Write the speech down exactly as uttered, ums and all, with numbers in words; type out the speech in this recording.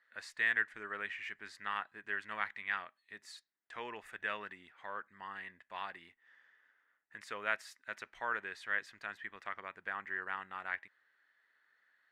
a standard for the relationship is not that there's no acting out. It's total fidelity, heart, mind, body. And so that's that's a part of this, right? Sometimes people talk about the boundary around not acting.